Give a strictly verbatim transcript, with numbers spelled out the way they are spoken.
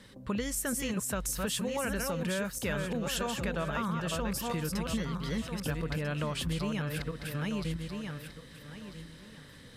Polisens insats försvårades av röken orsakad av Anderssons pyroteknik, rapporterar Lars Wirén från